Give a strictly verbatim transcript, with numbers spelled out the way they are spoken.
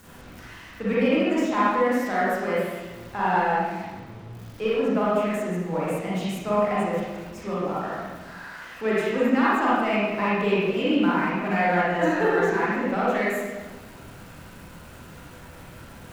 The beginning of this chapter starts with, uh, it was Bellatrix's voice, and she spoke as if to a lover, which was not something I gave any mind when I read this the first time, because Bellatrix